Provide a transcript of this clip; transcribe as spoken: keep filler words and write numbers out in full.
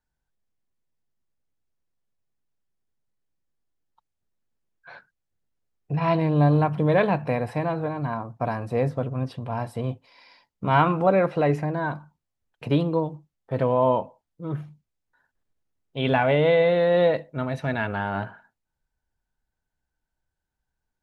Dale, la, la primera y la tercera suenan a francés o alguna chimbada así. Man, Butterfly suena gringo, pero... mm, y la B no me suena a nada.